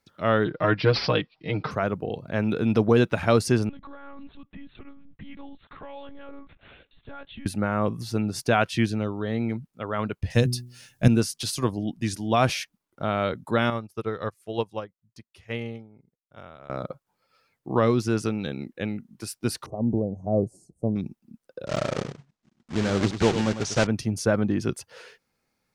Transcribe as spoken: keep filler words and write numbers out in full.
are are just like incredible, and and the way that the house is in the grounds with these sort of beetles crawling out of statues' mouths, and the statues in a ring around a pit, mm. and this just sort of l- these lush uh, grounds that are, are full of like decaying uh, roses, and and and this this crumbling house from uh, you know it was built in like the seventeen seventies. It's